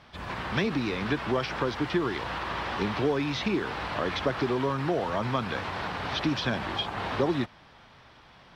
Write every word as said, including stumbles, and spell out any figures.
may be aimed at Rush Presbyterian. Employees here are expected to learn more on Monday. Steve Sanders, W.